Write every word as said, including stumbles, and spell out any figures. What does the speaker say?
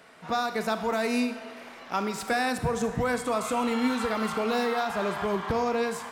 que está por ahí, a mis fans, por supuesto, a Sony Music, a mis colegas, a los productores.